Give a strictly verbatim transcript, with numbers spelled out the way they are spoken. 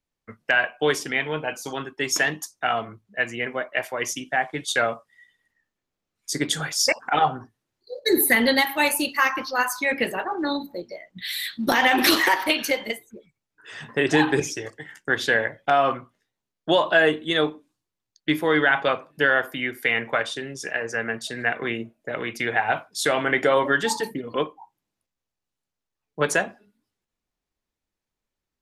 that Boyz two Men one. That's the one that they sent um, as the F Y C package. So it's a good choice. Um, they didn't send an F Y C package last year because I don't know if they did, but I'm glad they did this year. They did this year for sure. Um, well, uh, you know, before we wrap up, there are a few fan questions, as I mentioned, that we that we do have. So I'm going to go over just a few of them. What's that?